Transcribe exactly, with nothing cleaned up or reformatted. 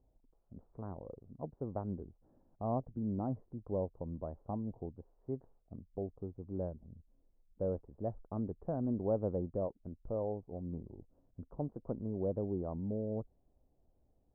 and flowers and observandas are to be nicely dwelt on by some called the sieves and bolters of learning, though it is left undetermined whether they dealt in pearls or meal, and consequently whether we are more